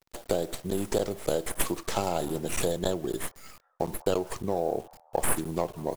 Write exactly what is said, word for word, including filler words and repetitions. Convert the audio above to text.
rhedeg neu gerdded trwy'r cae yn y lle newydd, ond dewch nôl os yw'n ormod.